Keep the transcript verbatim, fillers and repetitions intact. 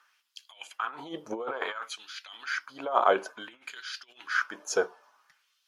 Auf Anhieb wurde er zum Stammspieler als linke Sturmspitze.